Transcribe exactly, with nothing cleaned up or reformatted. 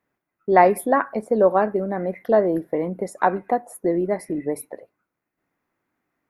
La isla es el hogar de una mezcla de diferentes hábitats de vida silvestre.